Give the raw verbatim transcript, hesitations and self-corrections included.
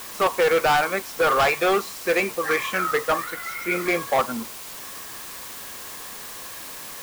of aerodynamics, the rider's sitting position becomes extremely important.